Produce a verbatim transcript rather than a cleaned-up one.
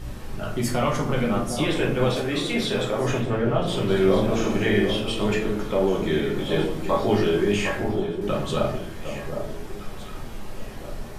И с хорошим провинацией. Если для вас инвестиция с хорошим провинацией, да и вам нужно влияет строчка в каталоге, где похожая вещь там за.